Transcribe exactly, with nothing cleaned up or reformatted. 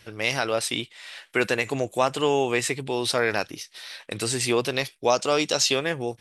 al mes, algo así, pero tenés como cuatro veces que puedo usar gratis. Entonces, si vos tenés cuatro habitaciones, vos